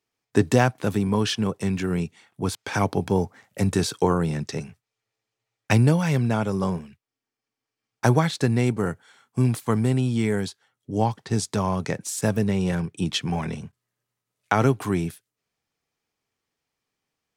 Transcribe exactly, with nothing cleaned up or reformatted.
The depth of emotional injury was palpable and disorienting. I know I am not alone. I watched a neighbor whom for many years walked his dog at seven a.m. each morning. Out of grief,